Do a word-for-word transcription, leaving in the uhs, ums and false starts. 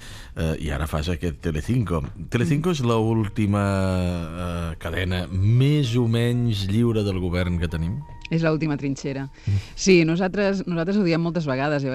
eh, i ara fas aquest Telecinco. Telecinco és l'última eh, cadena més o menys lliure del govern que tenim? És l'última trinxera. Sí, nosaltres, nosaltres ho diem moltes vegades,